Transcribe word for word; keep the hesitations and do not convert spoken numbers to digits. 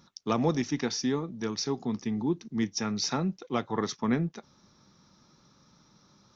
la modificació del seu contingut mitjançant la corresponent